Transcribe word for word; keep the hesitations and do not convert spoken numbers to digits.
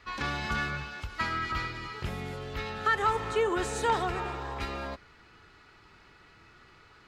I'd hoped you were sorry.